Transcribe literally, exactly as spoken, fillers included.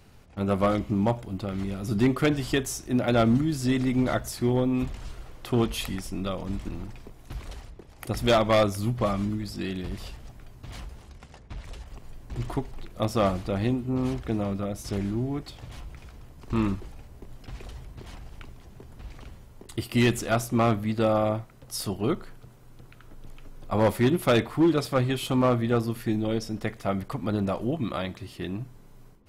Ja, da war irgendein Mob unter mir. Also den könnte ich jetzt in einer mühseligen Aktion totschießen da unten. Das wäre aber super mühselig. Und guckt, achso, da hinten, genau, da ist der Loot. Hm. Ich gehe jetzt erstmal wieder zurück. Aber auf jeden Fall cool, dass wir hier schon mal wieder so viel Neues entdeckt haben. Wie kommt man denn da oben eigentlich hin?